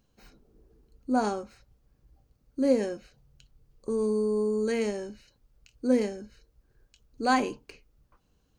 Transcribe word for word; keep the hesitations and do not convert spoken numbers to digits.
love, live, live, live, like,